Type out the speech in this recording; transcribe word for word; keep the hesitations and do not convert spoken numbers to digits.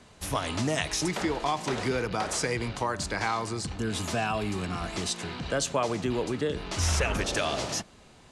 Find next. We feel awfully good about saving parts to houses. There's value in our history. That's why we do what we do. Salvage Dogs.